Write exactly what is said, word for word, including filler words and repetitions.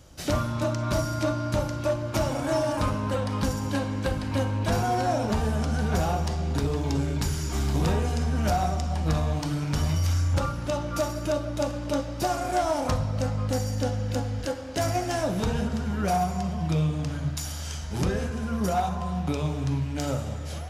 Where I'm going, where I'm going now.